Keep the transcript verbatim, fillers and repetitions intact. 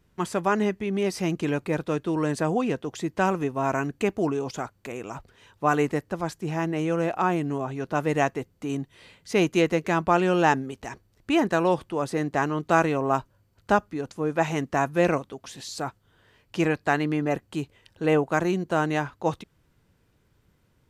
Massa vanhempi mieshenkilö kertoi tulleensa huijatuksi Talvivaaran kepuliosakkeilla. Valitettavasti hän ei ole ainoa, jota vedätettiin. Se ei tietenkään paljon lämmitä. Pientä lohtua sentään on tarjolla. Tappiot voi vähentää verotuksessa, kirjoittaa nimimerkki leuka rintaan ja kohti